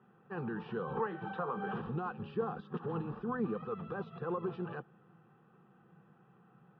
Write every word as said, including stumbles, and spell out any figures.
Sanders Show. Great television. Not just twenty-three of the best television episodes.